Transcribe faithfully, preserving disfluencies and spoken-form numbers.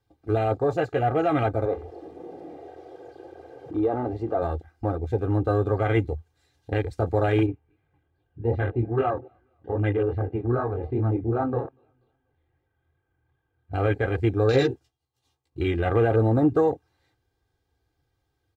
La cosa es que la rueda me la cargué. Y ahora necesitaba otra. Bueno, pues he desmontado otro carrito, eh, que está por ahí desarticulado, o medio desarticulado, que le estoy manipulando. A ver qué reciclo de él. Y las ruedas de momento